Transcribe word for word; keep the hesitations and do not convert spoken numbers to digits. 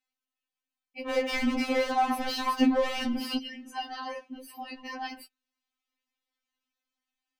In der Nähe verschaffte Graham Hill seine alten Freunde ein